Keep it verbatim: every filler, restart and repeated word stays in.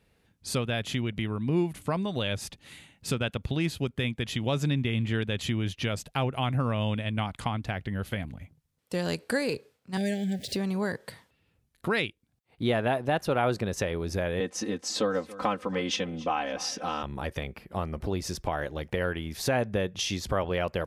so that she would be removed from the list, so that the police would think that she wasn't in danger, that she was just out on her own and not contacting her family. They're like, great, now we don't have to do any work. Great. Yeah, that that's what I was going to say, was that it's it's sort of confirmation bias, um, I think, on the police's part. Like, they already said that she's probably out there